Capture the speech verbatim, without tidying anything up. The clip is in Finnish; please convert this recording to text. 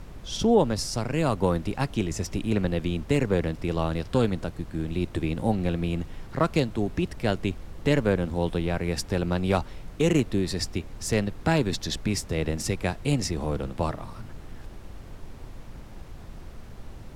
Suomessa reagointi äkillisesti ilmeneviin terveydentilaan ja toimintakykyyn liittyviin ongelmiin rakentuu pitkälti terveydenhuoltojärjestelmän ja erityisesti sen päivystyspisteiden sekä ensihoidon varaan.